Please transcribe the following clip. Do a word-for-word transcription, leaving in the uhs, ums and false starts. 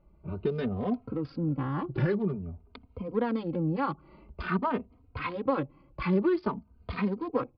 바뀌었네요. 그렇습니다. 대구는요? 대구라는 이름이요. 다벌, 달벌, 달불성, 달구벌,